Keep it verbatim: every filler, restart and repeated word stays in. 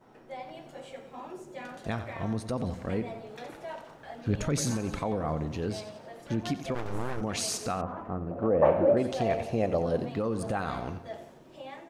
Then you push your palms down to yeah, the ground. Almost double, right? And then you lift up. We have twice as many power outages. We keep throwing more and more stuff on the grid. The grid can't handle it. It goes down.